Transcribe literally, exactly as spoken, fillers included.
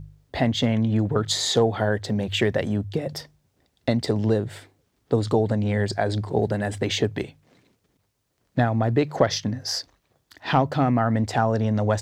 pension you worked so hard to make sure that you get, and to live those golden years as golden as they should be. Now, my big question is, how come our mentality in the West